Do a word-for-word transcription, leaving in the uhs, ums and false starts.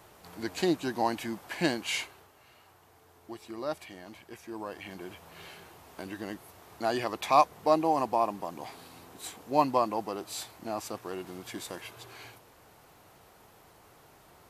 the kink you're going to pinch with your left hand if you're right-handed, and you're going to, now you have a top bundle and a bottom bundle. It's one bundle, but it's now separated into two sections.